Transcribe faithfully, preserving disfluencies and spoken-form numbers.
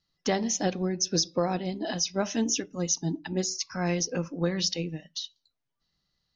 Dennis Edwards was brought in as Ruffin's replacement amidst cries of Where's David?